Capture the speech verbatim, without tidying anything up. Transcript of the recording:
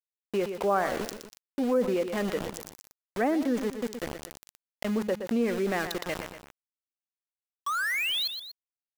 The esquires, who were the attendants, ran to his assistance, and with a sneer remounted him.